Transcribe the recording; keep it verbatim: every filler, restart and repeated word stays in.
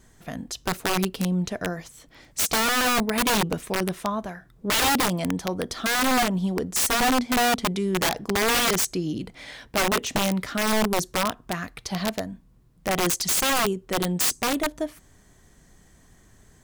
before he came to earth, standing ready before the Father, waiting until the time when he would send him to do that glorious deed by which mankind was brought back to heaven. That is to say, that in spite of the